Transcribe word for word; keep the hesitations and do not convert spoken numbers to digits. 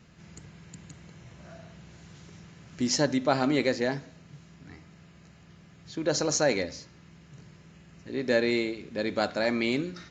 Bisa dipahami ya guys ya. Sudah selesai guys. Jadi dari dari baterai min